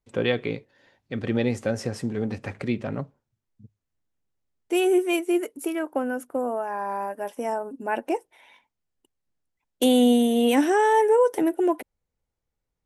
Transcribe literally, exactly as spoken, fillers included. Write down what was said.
historia que en primera instancia simplemente está escrita, ¿no? Sí, sí, sí, sí, sí lo conozco a García Márquez. Y, ajá, luego también como